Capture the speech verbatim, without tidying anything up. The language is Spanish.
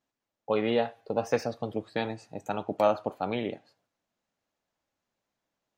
Hoy día todas esas construcciones están ocupadas por familias.